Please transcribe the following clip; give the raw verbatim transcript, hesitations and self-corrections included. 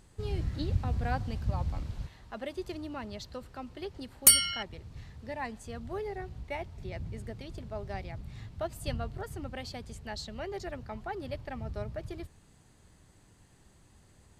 и обратный клапан. Обратите внимание, что в комплект не входит кабель. Гарантия бойлера пять лет, изготовитель Болгария. По всем вопросам обращайтесь к нашим менеджерам компании «Электромотор» по телефону